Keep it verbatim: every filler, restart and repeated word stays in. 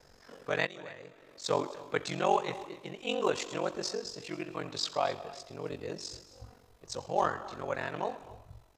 But anyway, so, but you know, if, in English, do you know what this is? If you were going to describe this, do you know what it is? It's a horn. Do you know what animal?